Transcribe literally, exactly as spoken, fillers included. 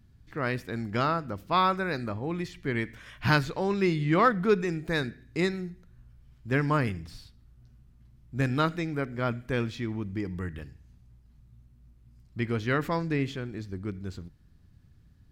Christ and God, the Father and the Holy Spirit has only your good intent in their minds, then nothing that God tells you would be a burden. Because your foundation is the goodness of God.